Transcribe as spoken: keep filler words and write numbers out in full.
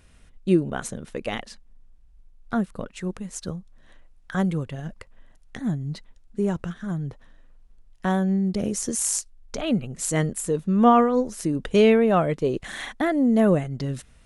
You mustn't forget. I've got your pistol, and your dirk, and the upper hand, and a sustaining sense of moral superiority, and no end of